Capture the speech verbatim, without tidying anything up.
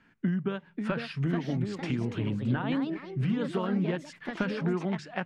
über, über Verschwörungstheorien. Nein, wir sollen jetzt Verschwörungserzählungen